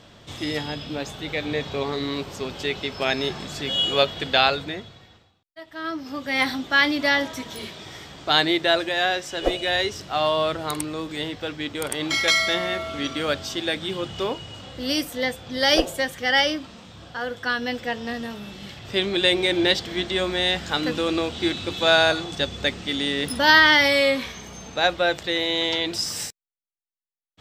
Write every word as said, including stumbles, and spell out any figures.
कि यहाँ मस्ती करने, तो हम सोचे कि पानी इसी वक्त डाल दें। काम हो गया, हम पानी डाल चुके, पानी डाल गया है सभी गाइस। और हम लोग यहीं पर वीडियो एंड करते हैं। वीडियो अच्छी लगी हो तो प्लीज़ लाइक सब्सक्राइब और कमेंट करना ना भूलें। फिर मिलेंगे नेक्स्ट वीडियो में हम दोनों क्यूट कपल। जब तक के लिए बाय बाय बाय फ्रेंड्स।